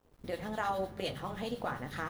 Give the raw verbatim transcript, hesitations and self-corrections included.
เดี๋ยวทางเราเปลี่ยนห้องให้ดีกว่านะคะ